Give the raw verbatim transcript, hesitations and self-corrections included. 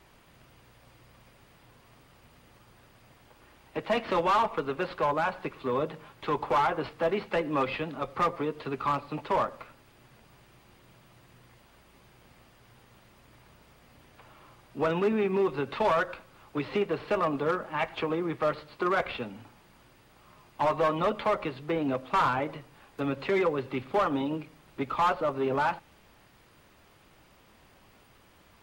It takes a while for the viscoelastic fluid to acquire the steady state motion appropriate to the constant torque. When we remove the torque, we see the cylinder actually reverse its direction. Although no torque is being applied, the material is deforming because of the elastic